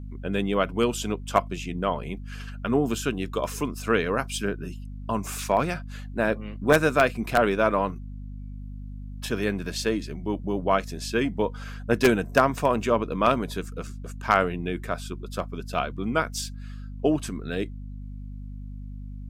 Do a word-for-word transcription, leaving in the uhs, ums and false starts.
and then you had Wilson up top as your nine, and all of a sudden you've got a front three who are absolutely on fire. Now, mm. whether they can carry that on to the end of the season, we'll, we'll wait and see, but they're doing a damn fine job at the moment of, of, of powering Newcastle up the top of the table, and that's ultimately